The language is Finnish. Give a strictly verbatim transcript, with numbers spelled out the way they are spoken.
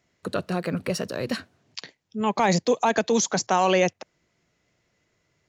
kun te olette hakenut kesätöitä? No kai se tu- aika tuskasta oli, että